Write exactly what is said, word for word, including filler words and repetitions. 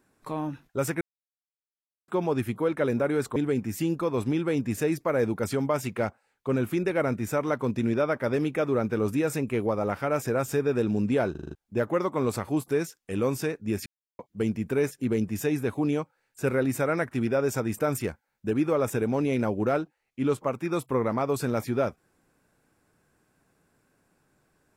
Com. La Secretaría modificó el calendario escolar dos mil veinticinco dos mil veintiséis para educación básica, con el fin de garantizar la continuidad académica durante los días en que Guadalajara será sede del Mundial. De acuerdo con los ajustes, el once, dieciocho, veintitrés y veintiséis de junio se realizarán actividades a distancia, debido a la ceremonia inaugural y los partidos programados en la ciudad.